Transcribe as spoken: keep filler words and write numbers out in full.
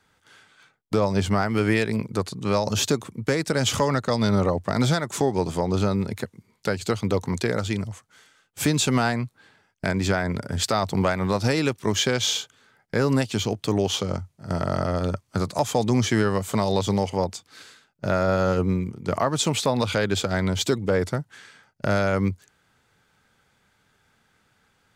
dan is mijn bewering dat het wel een stuk beter en schoner kan in Europa. En er zijn ook voorbeelden van. Er zijn, ik heb een tijdje terug een documentaire gezien over Finse mijn. En die zijn in staat om bijna dat hele proces heel netjes op te lossen. Uh, met het afval doen ze weer van alles en nog wat. Uh, de arbeidsomstandigheden zijn een stuk beter. Um,